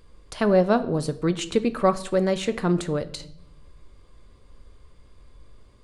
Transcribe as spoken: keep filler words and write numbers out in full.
However, was a bridge to be crossed when they should come to it.